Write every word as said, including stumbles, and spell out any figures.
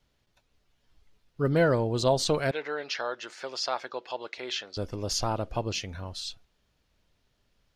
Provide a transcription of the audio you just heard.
Romero was also editor-in-charge of philosophical publications at the Losada publishing house.